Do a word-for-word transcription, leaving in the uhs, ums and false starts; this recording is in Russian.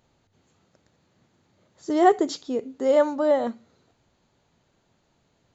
святочки дмб